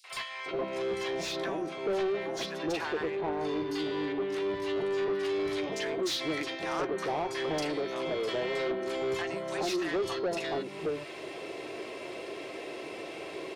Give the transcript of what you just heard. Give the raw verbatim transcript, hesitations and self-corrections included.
Stone most of the time, drinks in the dark corner alone, and he wished them until